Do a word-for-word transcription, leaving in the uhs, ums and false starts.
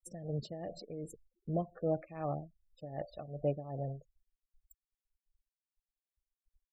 standing church is Mokuakawa Church on the Big Island.